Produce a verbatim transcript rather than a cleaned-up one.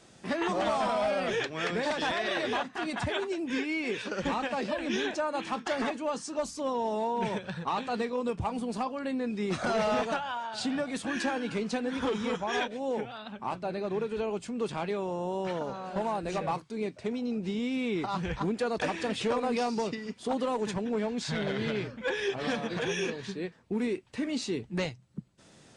헬로보이. 내가 샤이의 막둥이 태민인디. 아따 형이 문자 하나 답장해줘야 쓰겄어. 아따 내가 오늘 방송 사고를 냈는디. 내가 실력이 솔찬히 괜찮으니까 이해 바라고. 아따 내가 노래도 잘하고 춤도 잘해. 형아 내가 막둥이 태민인디. 문자 하나 답장 시원하게 한번 쏘더라고 정우 형씨. 아, 우리 정우 형씨. 우리 태민씨. 네.